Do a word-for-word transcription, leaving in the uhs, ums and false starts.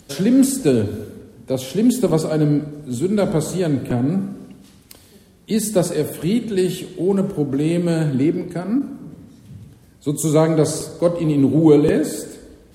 Das Schlimmste, das Schlimmste, was einem Sünder passieren kann, ist, dass er friedlich ohne Probleme leben kann, sozusagen, dass Gott ihn in Ruhe lässt